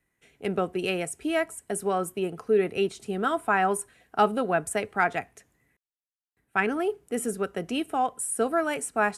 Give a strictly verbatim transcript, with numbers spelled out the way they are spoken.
in both the A S P X as well as the included H T M L files of the website project. Finally, this is what the default Silverlight Splash